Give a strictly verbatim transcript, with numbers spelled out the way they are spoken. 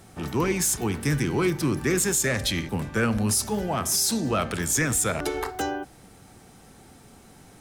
dois oito oito um sete. Contamos com a sua presença.